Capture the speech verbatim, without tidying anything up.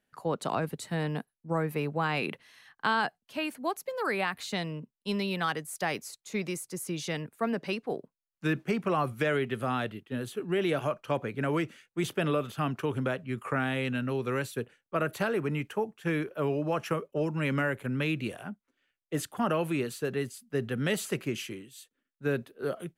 court to overturn Roe v. Wade. Uh, Keith, what's been the reaction in the United States to this decision from the people? The people are very divided. You know, it's really a hot topic. You know, we, we spend a lot of time talking about Ukraine and all the rest of it. But I tell you, when you talk to or watch ordinary American media, it's quite obvious that it's the domestic issues that uh,